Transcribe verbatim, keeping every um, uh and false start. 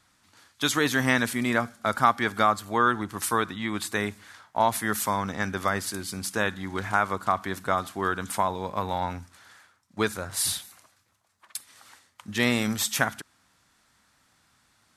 Just raise your hand if you need a, a copy of God's Word. We prefer that you would stay off your phone and devices. Instead, you would have a copy of God's Word and follow along with us. James chapter